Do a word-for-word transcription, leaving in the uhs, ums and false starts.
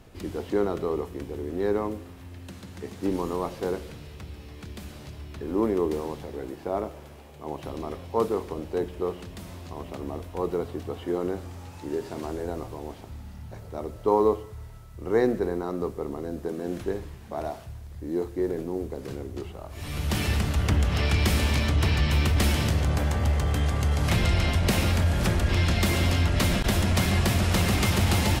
Felicitación a todos los que intervinieron. Estimo no va a ser el único que vamos a realizar. Vamos a armar otros contextos, vamos a armar otras situaciones y de esa manera nos vamos a estar todos reentrenando permanentemente para, si Dios quiere, nunca tener que usarlo.